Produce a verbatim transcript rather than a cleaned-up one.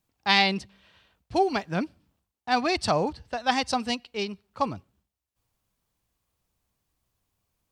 And Paul met them, and we're told that they had something in common.